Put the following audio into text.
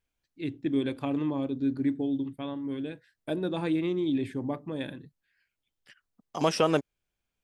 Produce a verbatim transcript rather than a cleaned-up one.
Etti böyle, karnım ağrıdı, grip oldum falan böyle. Ben de daha yeni yeni iyileşiyorum, bakma yani. Ama şu anda